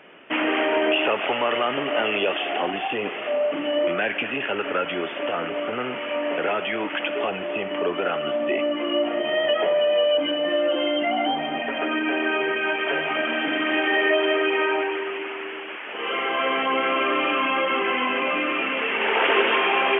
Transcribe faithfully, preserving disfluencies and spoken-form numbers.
Kitapxumarlarning eng yaxshi tanlışı Merkezi Xalq Radio Stansiyasining Radio Kütüphanesi programmasi.